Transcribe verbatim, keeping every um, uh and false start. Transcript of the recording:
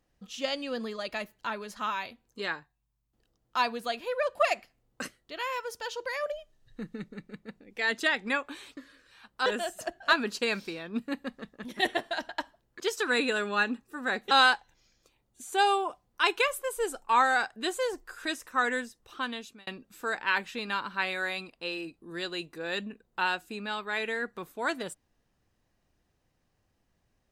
genuinely like I I was high. Yeah. I was like, hey, real quick, did I have a special brownie? Gotta check. No. Uh, I'm a champion. Just a regular one for breakfast. Uh, so I guess this is our, this is Chris Carter's punishment for actually not hiring a really good uh, female writer before this.